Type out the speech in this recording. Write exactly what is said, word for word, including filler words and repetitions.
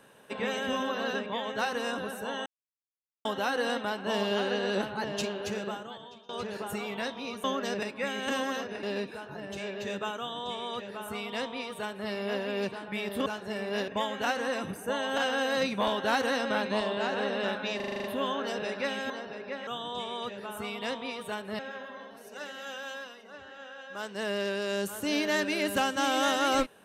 مادر حسین مادر منه هرچی که برات سینه میزنه بگه هرچی که برات سینه میزنه میتونه مادر حسین مادر منه میتونه بگه سینه میزنه من سینه میزنم